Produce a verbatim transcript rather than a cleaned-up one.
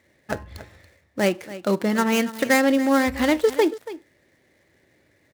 like open on my Instagram anymore. I kind of just like